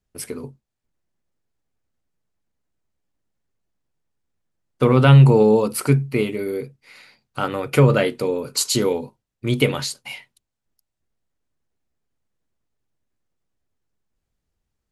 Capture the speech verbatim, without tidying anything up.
ですけど、泥団子を作っている、あの、兄弟と父を見てましたね。